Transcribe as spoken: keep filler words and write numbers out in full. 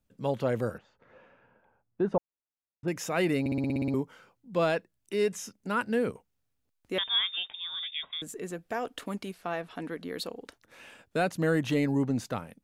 multiverse. This is exciting, but it's not new. The is, is about twenty-five hundred years old. That's Mary Jane Rubenstein.